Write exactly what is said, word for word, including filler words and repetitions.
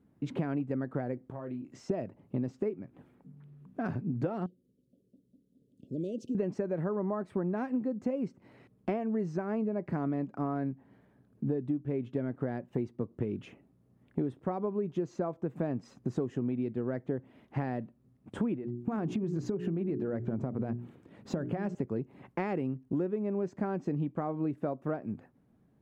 County Democratic Party said in a statement. Ah, duh. Lemansky then said that her remarks were not in good taste and resigned in a comment on the DuPage Democrat Facebook page. It was probably just self-defense, the social media director had tweeted. Wow, and she was the social media director on top of that. Sarcastically, adding, living in Wisconsin, he probably felt threatened.